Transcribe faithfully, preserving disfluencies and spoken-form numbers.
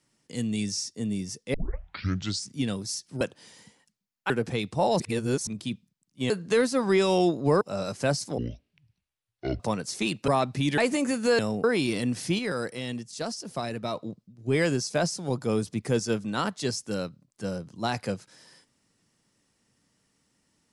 in these in these areas, just you know, but to pay Paul to get this and keep you know, there's a real work uh, festival up on its feet. But Rob Peter, I think that the you know, worry and fear, and it's justified about where this festival goes because of not just the the lack of